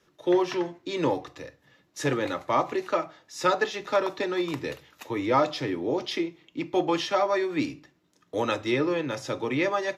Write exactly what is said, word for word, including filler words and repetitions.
kožu i nokte. Crvena paprika sadrži karotenoide koji jačaju oči i poboljšavaju vid. Ona djeluje na sagorijevanje